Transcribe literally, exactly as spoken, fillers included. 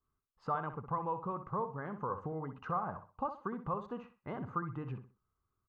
Sign up with promo code PROGRAM for a four-week trial, plus free postage and free digital.